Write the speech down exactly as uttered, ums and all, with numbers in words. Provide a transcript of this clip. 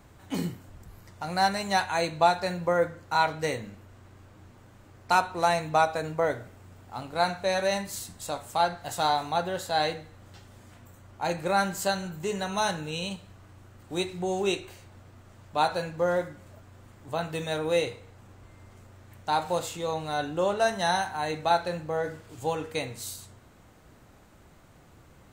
Ang nanay niya ay Battenberg-Arden. Top line Battenberg. Ang grandparents sa, fad, sa mother side ay grandson din naman ni Witbowick, Battenberg van der Merwe. Tapos yung uh, lola niya ay Battenberg-Volkens.